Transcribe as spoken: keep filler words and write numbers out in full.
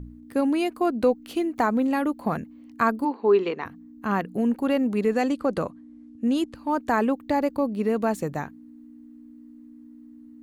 ᱠᱟᱹᱢᱤᱭᱟᱹ ᱠᱚ ᱫᱚᱠᱠᱷᱤᱱ ᱛᱟᱢᱤᱞᱱᱟᱲᱩ ᱠᱷᱚᱱ ᱟᱹᱜᱩ ᱦᱳᱭ ᱞᱮᱱᱟ ᱟᱨ ᱩᱱᱠᱩᱨᱮᱱ ᱵᱤᱨᱟᱹᱫᱟᱹᱞᱤ ᱠᱚᱫᱚ ᱱᱤᱛ ᱦᱚᱸ ᱛᱟᱞᱩᱠᱴᱟ ᱨᱮᱠᱚ ᱜᱤᱨᱟᱹᱵᱟᱥ ᱮᱫᱟ ᱾